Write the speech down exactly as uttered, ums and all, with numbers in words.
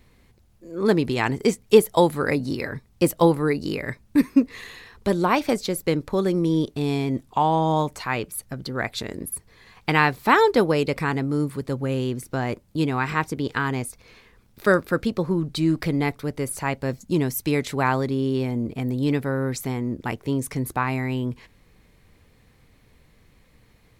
let me be honest, it's, it's over a year. It's over a year. But life has just been pulling me in all types of directions. And I've found a way to kind of move with the waves. But, you know, I have to be honest, for, for people who do connect with this type of, you know, spirituality and, and the universe and like things conspiring,